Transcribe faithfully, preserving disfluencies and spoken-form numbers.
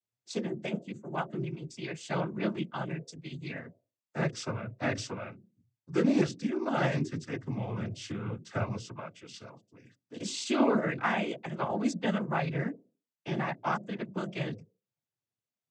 Jim, thank you for welcoming me to your show. I'm really honored to be here. Excellent, excellent. Denise, do you mind to take a moment to tell us about yourself, please? Sure. I have always been a writer, and I authored a book at